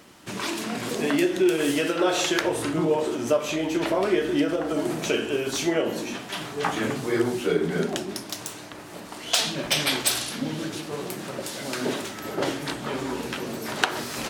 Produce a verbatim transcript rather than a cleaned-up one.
jedenaście osób było za przyjęciem uchwały, jeden był wstrzymujący się. Dziękuję uprzejmie.